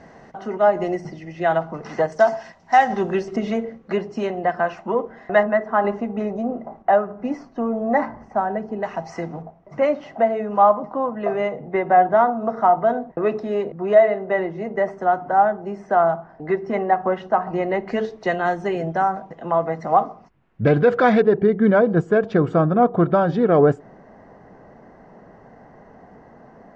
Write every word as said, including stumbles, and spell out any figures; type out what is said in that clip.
Turgay Deniz Tecrübiyana Kurudesta her du girtici girtiyen nekaş bu. Mehmet Hanifi Bilgin ev bistu neh salek ile hapse bu. Peş behevi mabuku ve beberdan mıkabın ve ki bu yerin berici destratlar disa girtiyen nekhoş tahliye nekir cenazeyinde malbete var. Berdevka H D P Günay li ser çewsandina Kurdan jî rawest.